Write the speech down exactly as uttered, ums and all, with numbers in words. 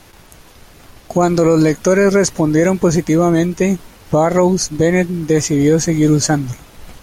Cuando los lectores respondieron positivamente, Burroughs Bennett decidió seguir usándolo.